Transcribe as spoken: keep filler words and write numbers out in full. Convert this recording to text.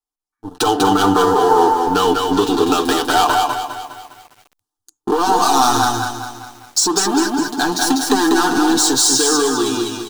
don't remember or know little to nothing about? Well, uh, so they're not, I think they're not necessarily